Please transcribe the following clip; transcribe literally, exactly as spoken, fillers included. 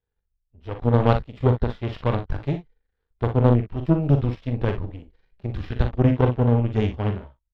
যখন আমার কিছু একটা শেষ করার থাকে তখন আমি প্রচন্ড দুশ্চিন্তায় ভুগি, কিন্তু সেটা পরিকল্পনা অনুযায়ী হয় না।